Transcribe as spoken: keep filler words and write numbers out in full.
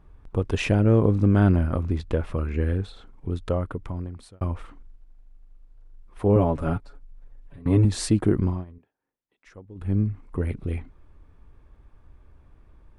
But the shadow of the manner of these Defarges was dark upon himself. For all that, and in his secret mind, it troubled him greatly.